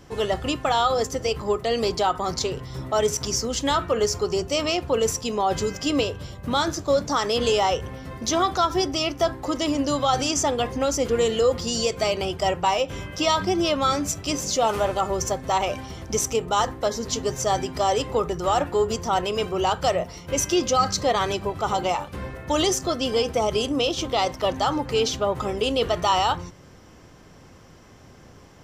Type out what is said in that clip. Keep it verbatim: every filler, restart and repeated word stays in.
वो लकड़ी पड़ाव स्थित एक होटल में जा पहुंचे और इसकी सूचना पुलिस को देते हुए पुलिस की मौजूदगी में मंस को थाने ले आए, जहां काफी देर तक खुद हिंदूवादी संगठनों से जुड़े लोग ही ये तय नहीं कर पाए कि आखिर ये मांस किस जानवर का हो सकता है, जिसके बाद पशु चिकित्सा अधिकारी कोटद्वार को भी थाने में बुलाकर इसकी जांच कराने को कहा गया। पुलिस को दी गई तहरीर में शिकायतकर्ता मुकेश बहुखंडी ने बताया